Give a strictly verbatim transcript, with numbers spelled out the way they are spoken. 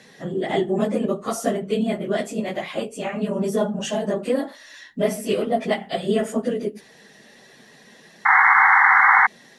الالبومات اللي بتكسر الدنيا دلوقتي نجاحات يعني ونسب مشاهده وكده، بس يقول لك لا هي فتره